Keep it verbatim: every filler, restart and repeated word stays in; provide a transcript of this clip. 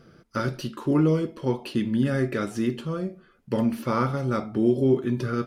Artikoloj por kemiaj gazetoj: bonfara laboro inter